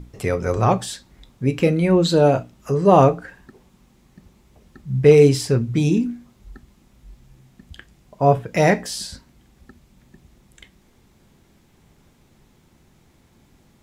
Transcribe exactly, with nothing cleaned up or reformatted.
of the logs, we can use a, a log base b of x